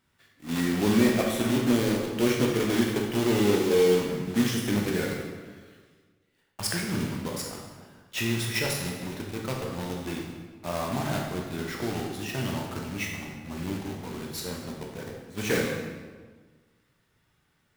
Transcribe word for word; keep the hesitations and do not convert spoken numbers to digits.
І вони абсолютно точно передають фактуру більшості матеріалів. А скажи мені, будь ласка, чи сучасний мультиплікатор молодий має пройти школу звичайного академічного малюнку, олівцем на папері? Звичайно.